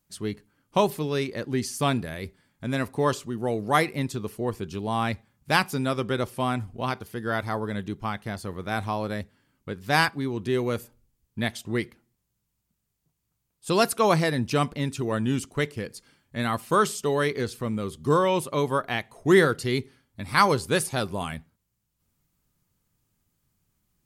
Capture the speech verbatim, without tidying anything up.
next week, hopefully at least Sunday. And then, of course, we roll right into the fourth of July. That's another bit of fun. We'll have to figure out how we're going to do podcasts over that holiday. But that we will deal with next week. So let's go ahead and jump into our news quick hits. And our first story is from those girls over at Queerty. And how is this headline?